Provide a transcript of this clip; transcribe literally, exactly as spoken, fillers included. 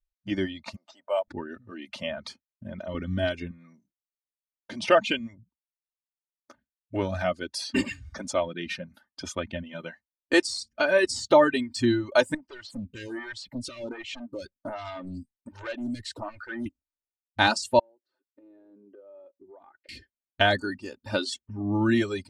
either you can keep up or or you can't. And I would imagine construction will have its consolidation just like any other. It's uh, it's starting to. I think there's some barriers to consolidation, but um, ready mix concrete, asphalt, and uh, rock aggregate has really